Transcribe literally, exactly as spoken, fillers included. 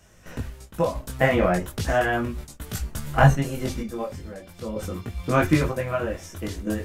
But anyway, um, I think you just need to watch it, Red. It's awesome. The most beautiful thing about this is that